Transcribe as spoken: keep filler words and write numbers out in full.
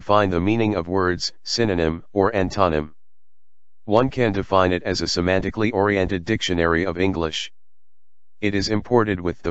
find the meaning of words, synonym or antonym. One can define it as a semantically oriented dictionary of English. It is imported with the